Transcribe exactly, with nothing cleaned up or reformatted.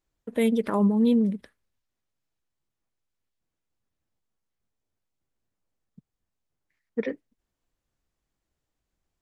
apa yang kita omongin gitu. Ber-